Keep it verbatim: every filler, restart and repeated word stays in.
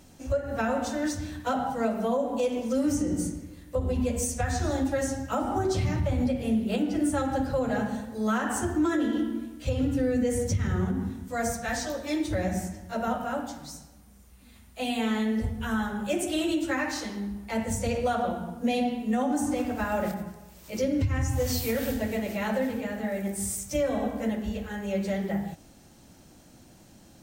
put vouchers up for a vote, it loses. But we get special interest, of which happened in Yankton, South Dakota. Lots of money came through this town for a special interest about vouchers. And um, it's gaining traction at the state level. Make no mistake about it. It didn't pass this year, but they're going to gather together, and it's still going to be on the agenda.